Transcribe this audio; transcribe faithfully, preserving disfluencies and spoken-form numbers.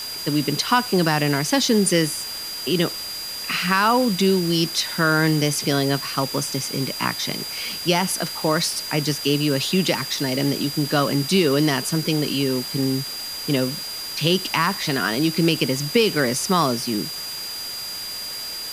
that we've been talking about in our sessions is, you know, how do we turn this feeling of helplessness into action? Yes, of course, I just gave you a huge action item that you can go and do, and that's something that you can, you know, take action on, and you can make it as big or as small as you